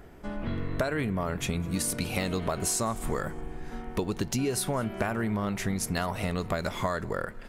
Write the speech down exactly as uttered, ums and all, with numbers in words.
Battery monitoring used to be handled by the software, but with the D S one, battery monitoring is now handled by the hardware,